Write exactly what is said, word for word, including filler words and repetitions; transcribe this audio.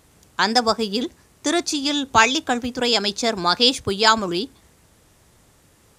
அந்த வகையில் திருச்சியில் பள்ளிக் கல்வித்துறை அமைச்சர் மகேஷ் பொய்யாமொழி